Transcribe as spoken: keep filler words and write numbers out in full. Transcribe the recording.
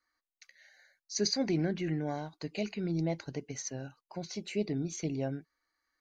Ce sont des nodules noirs de quelques millimètres d'épaisseur, constitués de mycélium.